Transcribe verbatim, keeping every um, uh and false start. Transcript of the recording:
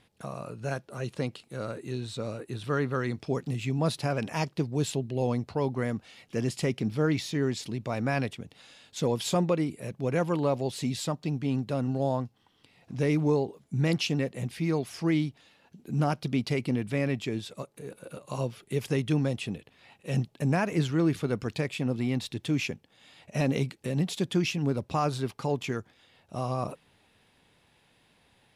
uh, that I think uh, is uh, is very, very important is you must have an active whistleblowing program that is taken very seriously by management. So if somebody at whatever level sees something being done wrong, they will mention it and feel free not to be taken advantage of if they do mention it. And and that is really for the protection of the institution. And a, an institution with a positive culture uh,